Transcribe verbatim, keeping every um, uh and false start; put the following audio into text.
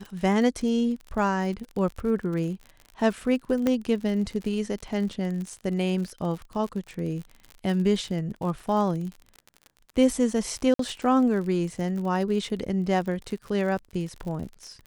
vanity, pride, or prudery have frequently given to these attentions the names of coquetry, ambition, or folly. This is a still stronger reason why we should endeavor to clear up these points.